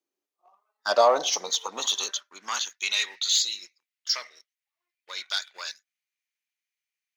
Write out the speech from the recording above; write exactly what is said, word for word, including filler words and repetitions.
Had our instruments permitted it, we might have been able to see trouble way back when.